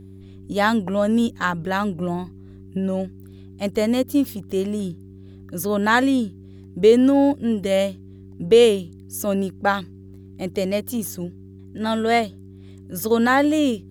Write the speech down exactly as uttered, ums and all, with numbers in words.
Yanglɔni ablanglɔ nu ɛntɛnɛti fiteli nzonali benu ndɛ be sɔnikpa ɛntɛnɛti su nalɔɛ nzonali